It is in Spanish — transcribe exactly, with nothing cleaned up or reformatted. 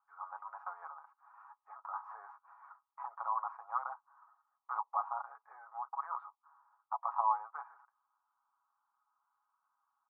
y son de lunes a viernes. Y entonces entra una señora, pero pasa, es muy curioso, ha pasado varias veces.